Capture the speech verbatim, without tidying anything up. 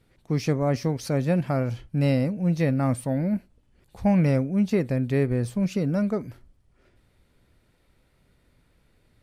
구십아 속사전 할 내 운제 나송 콩내 운제 던제베 송시 능급